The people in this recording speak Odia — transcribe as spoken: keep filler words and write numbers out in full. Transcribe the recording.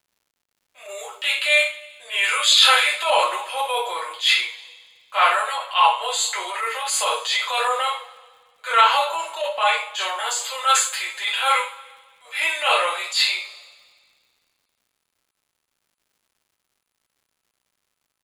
ମୁଁ ଟିକେ ନିରୁତ୍ସାହିତ ଅନୁଭବ କରୁଛି କାରଣ ଆମ ଷ୍ଟୋରର ସଜ୍ଜୀକରଣ ଗ୍ରାହକଙ୍କ ପାଇଁ ଜଣାଶୁଣା ସ୍ଥିତିଠାରୁ ଭିନ୍ନ ରହିଛି।